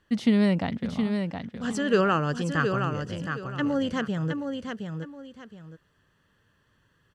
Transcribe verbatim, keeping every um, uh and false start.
去那边的感觉，去那边的感觉。哇，这是刘姥姥进大观园，哎，茉莉太平洋的，茉莉太平洋的，茉莉太平洋的。